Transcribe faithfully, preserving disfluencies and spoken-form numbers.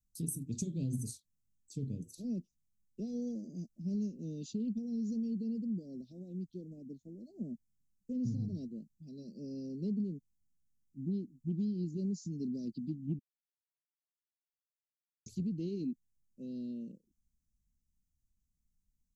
Kesinlikle çok azdır. Çok azdır. Evet. Ya o hani şeyi falan izlemeyi denedim bu arada. How I Met Your Mother falan ama beni sarmadı. Hani e, ne bileyim bir gibi izlemişsindir belki. Bir gibi, gibi değil. E,